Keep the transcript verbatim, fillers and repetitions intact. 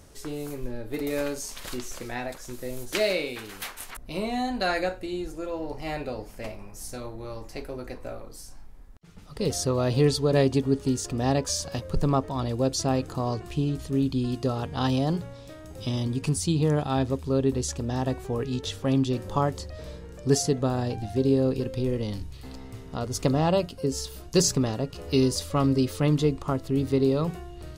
seeing in the videos, these schematics and things. Yay! And I got these little handle things, so we'll take a look at those. Okay, so uh, here's what I did with these schematics. I put them up on a website called p three d dot i n, and you can see here I've uploaded a schematic for each frame jig part listed by the video it appeared in. Uh, the schematic is this schematic is from the frame jig part three video.